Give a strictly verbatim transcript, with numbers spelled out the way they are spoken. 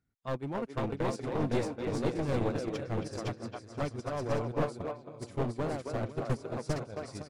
I'll be monitoring the basic audience and letting know when each account is active, like with our well and which falls well outside the top of the site premises.